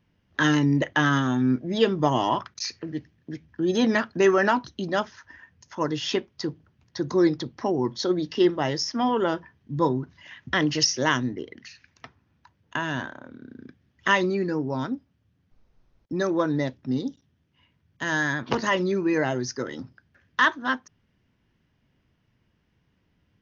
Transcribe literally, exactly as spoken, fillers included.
and um, we embarked. We, we, we didn't have, they were not enough for the ship to, to go into port, so we came by a smaller boat and just landed. Um, I knew no one. No one met me, uh, but I knew where I was going. At that